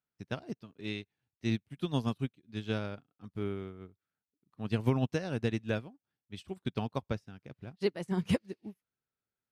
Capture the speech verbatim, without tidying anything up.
et cetera. Et tu es plutôt dans un truc déjà un peu, comment dire, volontaire et d'aller de l'avant. Mais je trouve que tu as encore passé un cap là. J'ai passé un cap de ouf.